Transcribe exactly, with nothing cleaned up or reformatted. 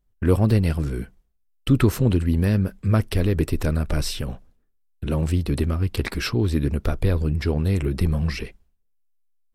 le rendait nerveux. Tout au fond de lui-même, Mac Caleb était un impatient. L'envie de démarrer quelque chose et de ne pas perdre une journée le démangeait.